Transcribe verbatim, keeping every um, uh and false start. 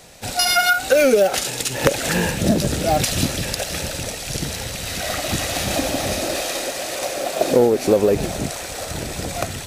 Oh, it's lovely.